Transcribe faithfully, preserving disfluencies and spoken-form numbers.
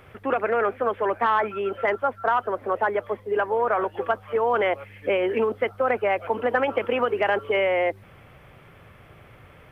Cultura per noi non sono solo tagli in senso astratto, ma sono tagli a posti di lavoro, all'occupazione, eh, in un settore che è completamente privo di garanzie